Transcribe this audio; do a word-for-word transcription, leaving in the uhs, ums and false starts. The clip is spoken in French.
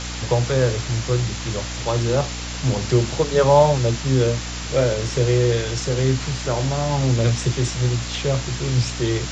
On campait avec mon pote depuis genre trois heures. Bon, on était au premier rang, on a pu euh, ouais, serrer, serrer tous leurs mains, on, a, on s'est fait signer des t-shirts et tout, c'était